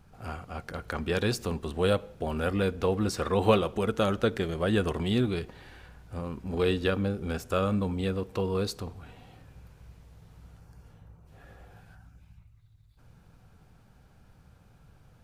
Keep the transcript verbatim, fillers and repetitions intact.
a, a, a cambiar esto. Pues voy a ponerle doble cerrojo a la puerta ahorita que me vaya a dormir, güey. Uh, güey, ya me, me está dando miedo todo esto, güey.